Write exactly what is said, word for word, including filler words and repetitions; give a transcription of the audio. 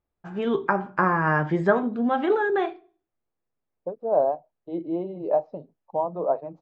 vil- a, a visão de uma vilã, né? Pois é. E, e, assim, quando a gente